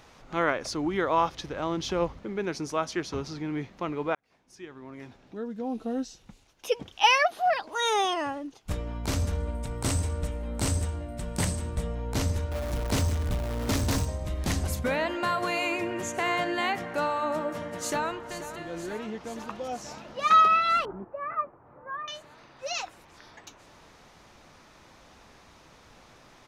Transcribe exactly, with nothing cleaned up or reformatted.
All right, so we are off to the Ellen show. Haven't been there since last year, so this is gonna be fun to go back. See everyone again. Where are we going, Cars? To Airport Land. I spread my wings and let go. Something. You guys ready? Here comes the bus. Yay! That's right. This.